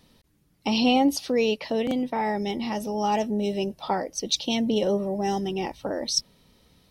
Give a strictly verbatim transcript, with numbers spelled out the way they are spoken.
A hands-free coded environment has a lot of moving parts, which can be overwhelming at first.